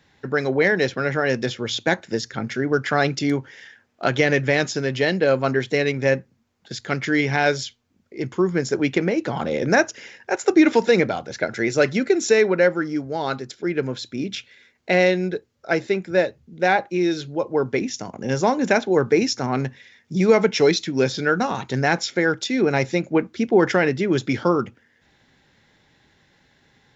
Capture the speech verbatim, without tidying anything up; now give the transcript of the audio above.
to bring awareness. We're not trying to disrespect this country. We're trying to, again, advance an agenda of understanding that this country has improvements that we can make on it. And that's that's the beautiful thing about this country. It's like you can say whatever you want. It's freedom of speech. And I think that that is what we're based on. And as long as that's what we're based on, you have a choice to listen or not. And that's fair, too. And I think what people were trying to do was be heard.